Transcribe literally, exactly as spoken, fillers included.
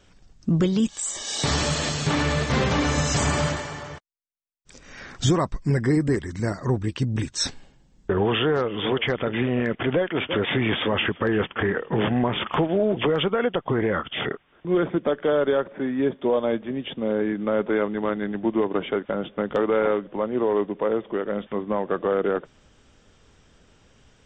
Блиц. Зураб Нагайдери для рубрики «Блиц». Уже звучат обвинения в предательстве в связи с вашей поездкой в Москву. Вы ожидали такой реакции? Ну, если такая реакция есть, то она единичная, и на это я внимания не буду обращать, конечно. Когда я планировал эту поездку, я, конечно, знал, какая реакция.